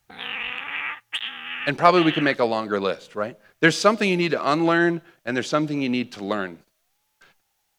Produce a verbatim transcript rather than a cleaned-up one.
And probably we can make a longer list, right? There's something you need to unlearn, and there's something you need to learn.